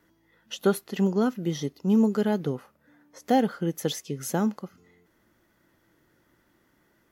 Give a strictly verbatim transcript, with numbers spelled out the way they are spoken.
что стремглав бежит мимо городов, старых рыцарских замков,